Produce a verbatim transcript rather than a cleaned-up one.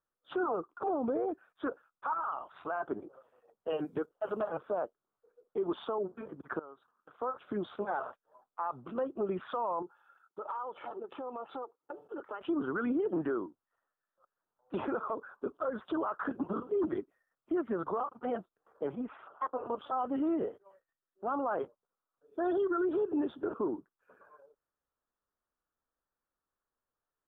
Sure, come on, man. Sure. Pow, slapping it. And the, as a matter of fact, it was so weird because the first few slaps, I blatantly saw him, but I was having to tell myself, it looked like he was really hitting dude. You know, the first two, I couldn't believe it. Here's this grown man, and he's slapping him upside the head. And I'm like, man, he really hitting this dude.